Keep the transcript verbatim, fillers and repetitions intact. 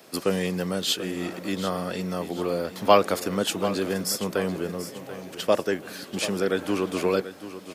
Zupełnie inny mecz i inna, inna w ogóle walka w tym meczu będzie, więc no tak jak mówię, no, w czwartek musimy zagrać dużo, dużo lepiej.